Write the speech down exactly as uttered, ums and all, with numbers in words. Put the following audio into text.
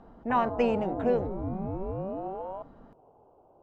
นอนตีหนึ่งครึ่ง